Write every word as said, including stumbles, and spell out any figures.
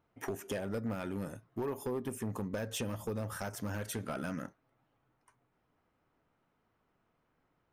پف کردت معلومه. برو خودتو فیلم کن بچه، من خودم ختم هرچی قلمم.